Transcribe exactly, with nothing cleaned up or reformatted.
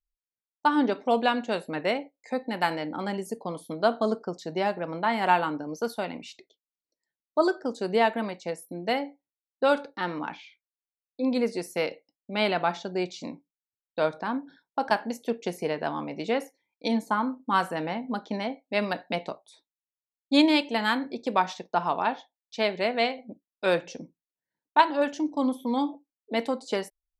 Daha önce problem çözmede kök nedenlerin analizi konusunda balık kılçığı diyagramından yararlandığımızı söylemiştik. Balık kılçığı diyagramı içerisinde dört M var. İngilizcesi M ile başladığı için dört M, fakat biz Türkçesiyle devam edeceğiz. İnsan, malzeme, makine ve metot. Yeni eklenen iki başlık daha var. Çevre ve ölçüm. Ben ölçüm konusunu metot içerisinde